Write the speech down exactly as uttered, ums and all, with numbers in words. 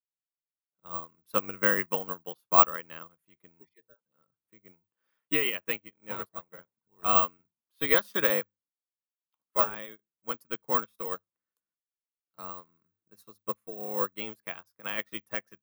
Um, so I'm in a very vulnerable spot right now. If you can, Appreciate that. uh, if you can, yeah, yeah. Thank you. No, We'll that's fine, respect bro. that. We'll respect Um, so yesterday Farted. I went to the corner store. Um, this was before Gamescast, and I actually texted